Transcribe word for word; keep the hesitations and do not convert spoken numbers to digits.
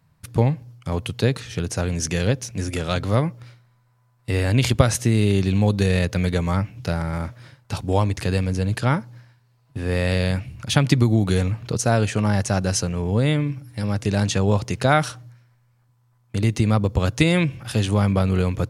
פה, האוטוטק, שלצערי נסגרת, נסגרה כבר. אני חיפשתי ללמוד את המגמה, את התחבורה המתקדמת זה נקרא, והשמתי בגוגל, התוצאה הראשונה יצאה הדסה נעורים, אמרתי לאן שהרוח תיקח, מיליתי מה בפרטים, אחרי שבועיים באנו ליום פתוח.